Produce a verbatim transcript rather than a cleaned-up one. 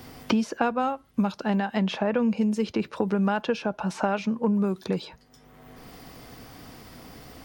Dies aber macht eine Entscheidung hinsichtlich problematischer Passagen unmöglich.